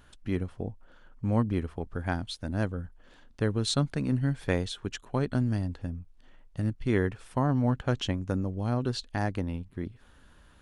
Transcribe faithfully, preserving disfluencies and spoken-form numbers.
Beautiful, more beautiful perhaps than ever, there was something in her face which quite unmanned him, and appeared far more touching than the wildest agony grief.